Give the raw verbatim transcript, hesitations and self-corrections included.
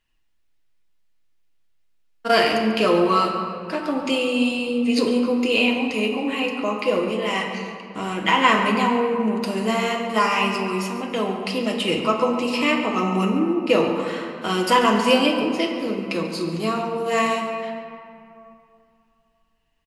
Vậy kiểu ờ, các công ty, ví dụ như công ty em cũng thế, cũng hay có kiểu như là ờ, đã làm với nhau một thời gian dài rồi, xong bắt đầu khi mà chuyển qua công ty khác hoặc là muốn kiểu ờ, ra làm riêng ấy cũng sẽ thường kiểu rủ nhau ra